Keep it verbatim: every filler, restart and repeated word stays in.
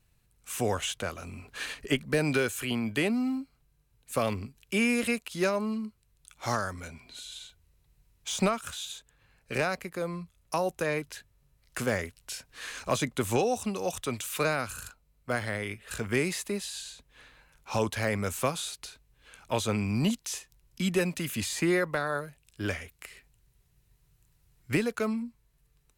Voorstellen. Ik ben de vriendin van Erik Jan Harmens. 'S Nachts raak ik hem altijd kwijt. Als ik de volgende ochtend vraag waar hij geweest is, houdt hij me vast als een niet identificeerbaar lijk. Wil ik hem